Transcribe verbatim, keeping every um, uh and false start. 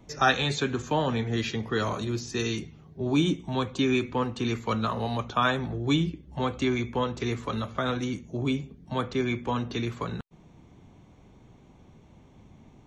I answered the phone in Haitian Creole. You say, oui, moi te réponds téléphone. Now, one more time. Oui, moi te réponds téléphone. Now, finally, oui, moi te réponds téléphone.